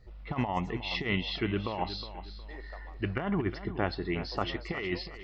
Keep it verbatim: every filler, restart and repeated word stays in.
command exchanged through the bus. The bandwidth capacity in such a case